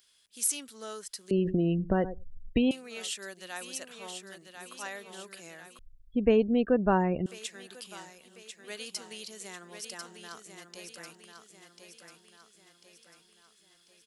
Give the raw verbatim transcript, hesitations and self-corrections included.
He seemed loath to leave me, but being reassured that I was at home and that I required no care, he bade me goodbye and returned to camp, ready to lead his animals down the mountain at daybreak.